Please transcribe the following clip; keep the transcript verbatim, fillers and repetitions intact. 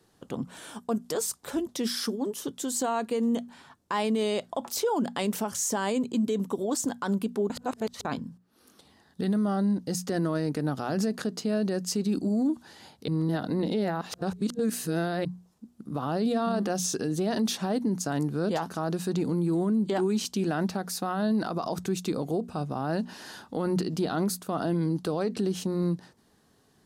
Und das könnte schon sozusagen eine Option einfach sein in dem großen Angebot sein. Linnemann ist der neue Generalsekretär der C D U. Im Wahljahr, das sehr entscheidend sein wird, ja. gerade für die Union, ja. durch die Landtagswahlen, aber auch durch die Europawahl. Und die Angst vor einem deutlichen